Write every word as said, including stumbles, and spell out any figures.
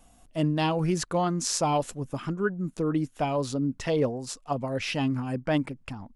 And now he's gone south with one hundred thirty thousand tails of our Shanghai bank account.